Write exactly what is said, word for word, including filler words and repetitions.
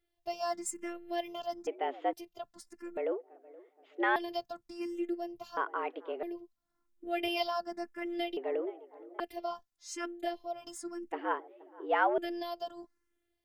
ತಯಾರಿಸಿದ ವರ್ಣರಂಜಿತ ಸಚಿತ್ರ ಪುಸ್ತಕಗಳು, ಸ್ನಾನದ ತೊಟ್ಟಿಯಲ್ಲಿಡುವಂತಹ ಆಟಿಕೆಗಳು, ಒಡೆಯಲಾಗದ ಕನ್ನಡಿಗಳು ಅಥವಾ ಶಬ್ದ ಹೊರಡಿಸುವಂತಹ ಯಾವುದನ್ನಾದರೂ